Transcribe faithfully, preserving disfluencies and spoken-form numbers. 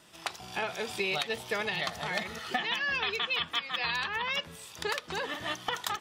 Oh, see, like, this donut's hard. No, you can't do that.